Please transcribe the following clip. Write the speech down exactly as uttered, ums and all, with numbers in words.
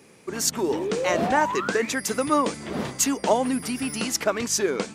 to school and Math Adventure to the Moon. Two all-new D V Ds coming soon.